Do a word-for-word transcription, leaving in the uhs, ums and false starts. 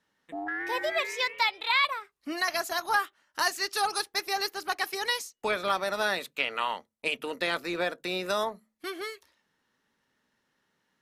¡Qué diversión tan rara! Nagasawa, ¿has hecho algo especial estas vacaciones? Pues la verdad es que no. ¿Y tú te has divertido? Uh-huh.